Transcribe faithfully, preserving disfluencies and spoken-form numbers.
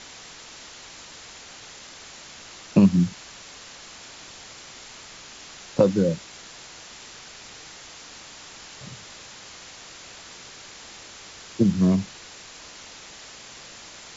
Hı hı. Tabii. Hı hı.